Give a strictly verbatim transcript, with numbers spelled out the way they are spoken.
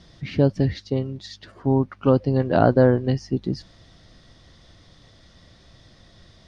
Officials exchanged food, clothing and other necessities.